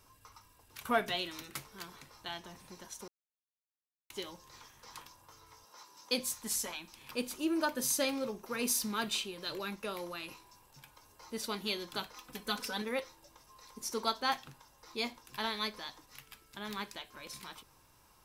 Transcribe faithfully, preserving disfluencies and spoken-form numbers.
Probatum. Oh, I don't think that's the still. It's the same. It's even got the same little grey smudge here that won't go away. This one here, the duck, the duck's under it. It's still got that. Yeah, I don't like that. I don't like that grey smudge.